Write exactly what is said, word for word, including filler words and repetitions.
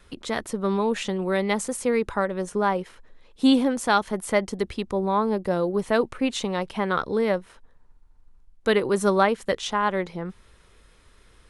Jets of emotion were a necessary part of his life. He himself had said to the people long ago, "Without preaching I cannot live." But it was a life that shattered him.